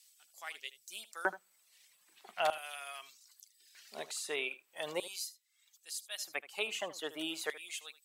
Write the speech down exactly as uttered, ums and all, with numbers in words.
quite a bit deeper. Um, let's see, and these, the specifications of these are usually